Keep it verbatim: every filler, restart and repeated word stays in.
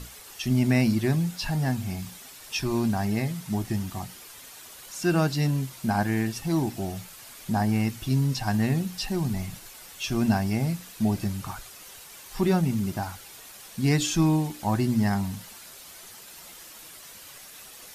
주님의 이름 찬양해. 주 나의 모든 것. 쓰러진 나를 세우고 나의 빈 잔을 채우네. 주 나의 모든 것. 후렴입니다. 예수 어린 양